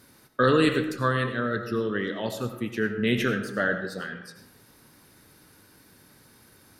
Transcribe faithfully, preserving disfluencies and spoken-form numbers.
Early Victorian-era jewellery also featured nature-inspired designs.